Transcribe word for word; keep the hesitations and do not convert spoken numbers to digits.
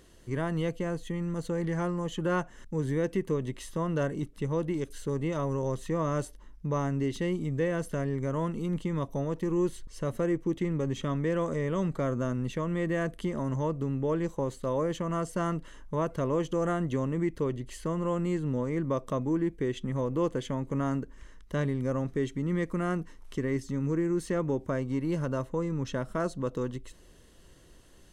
ایران یکی از چنین مسائل حل نشده عضویت تاجیکستان در اتحاد اقتصادی اوراسیا است. با اندیشه ایده از تحلیلگران این که مقامات روس سفر پوتین به دوشنبه را اعلام کردند نشان می‌دهد که آنها دنبال خواسته‌هایشان هستند و تلاش دارند جانب تاجیکستان را نیز مایل به قبول پیشنهاداتشان کنند. تحلیلگران پیش بینی می‌کنند که رئیس جمهور روسیه با پیگیری هدف‌های مشخص به تاجیکستان